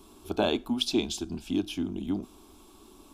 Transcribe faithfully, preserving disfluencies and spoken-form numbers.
for der er ikke gudstjeneste den fireogtyvende juni.